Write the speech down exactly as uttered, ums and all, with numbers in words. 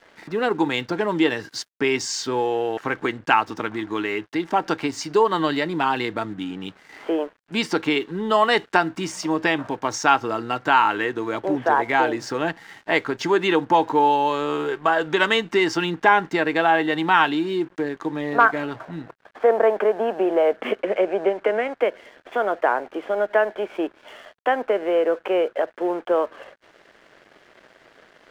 di un argomento che non viene spesso frequentato, tra virgolette, il fatto che si donano gli animali ai bambini. Sì. Visto che non è tantissimo tempo passato dal Natale, dove appunto Infatti. i regali sono... Eh, ecco, ci vuoi dire un poco, eh, ma veramente sono in tanti a regalare gli animali per, come ma regalo? Mm. Sembra incredibile, evidentemente sono tanti, sono tanti sì. Tant'è vero che appunto